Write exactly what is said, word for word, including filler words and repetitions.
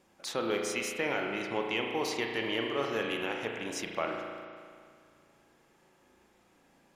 Solo existen al mismo tiempo siete miembros del linaje principal.